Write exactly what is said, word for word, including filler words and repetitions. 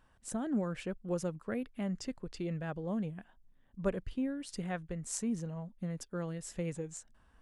Sun worship was of great antiquity in Babylonia, but appears to have been seasonal in its earliest phases.